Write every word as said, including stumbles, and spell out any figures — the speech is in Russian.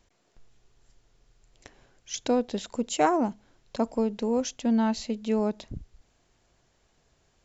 что ты скучала такой дождь у нас идет